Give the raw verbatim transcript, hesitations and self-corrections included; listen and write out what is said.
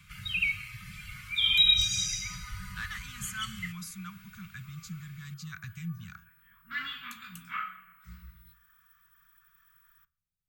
Ana iya samun wasu nau'ukan abincin gargajiya a Gambia.